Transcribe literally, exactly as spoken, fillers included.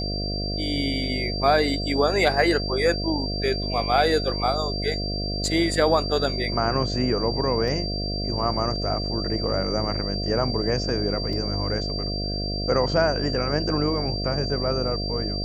Y, ah, y, y bueno, y ajá, y el pollo de tu, de tu mamá y de tu hermano, ¿qué? Sí, se aguantó también. Mano, sí, yo lo probé y Juan, mano, estaba full rico, la verdad. Me arrepentí de la hamburguesa y hubiera pedido mejor eso, pero, pero, o sea, literalmente lo único que me gustaba de este plato era el pollo.